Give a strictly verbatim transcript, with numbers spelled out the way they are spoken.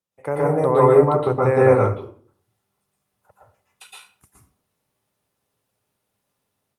έκανε νόημα του πατέρα του.